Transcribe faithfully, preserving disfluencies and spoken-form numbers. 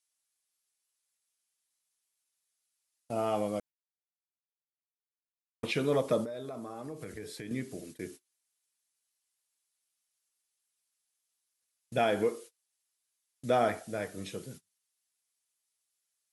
Ah, vabbè. Facendo la tabella a mano perché segno i punti. Dai, vuoi- dai, dai, comincia te.